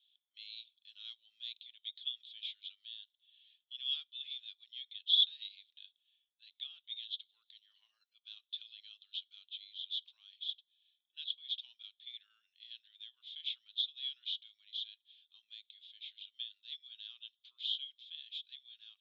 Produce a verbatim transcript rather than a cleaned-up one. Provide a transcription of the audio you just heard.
me, and I will make you to become fishers of men. You know, I believe that when you get saved, uh, that God begins to work in your heart about telling others about Jesus Christ. And that's what he's talking about. Peter and Andrew, they were fishermen, so they understood when he said, I'll make you fishers of men. They went out and pursued fish. They went out